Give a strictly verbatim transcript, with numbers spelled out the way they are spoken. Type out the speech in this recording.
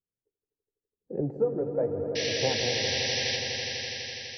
In some respects, the campaign